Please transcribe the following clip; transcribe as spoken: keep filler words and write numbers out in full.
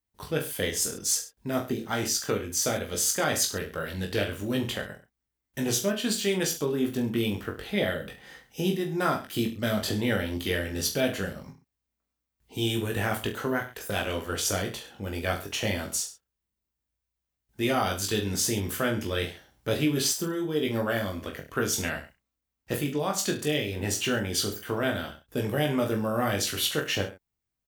cliff faces, not the ice-coated side of a skyscraper in the dead of winter. And as much as Janus believed in being prepared, he did not keep mountaineering gear in his bedroom. He would have to correct that oversight when he got the chance. The odds didn't seem friendly, but he was through waiting around like a prisoner. If he'd lost a day in his journeys with Karenna, then Grandmother Mirai's restriction